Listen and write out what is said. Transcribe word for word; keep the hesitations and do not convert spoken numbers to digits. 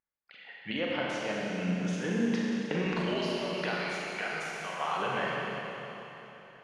Wir Patienten sind im Großen und Ganzen ganz normale Menschen.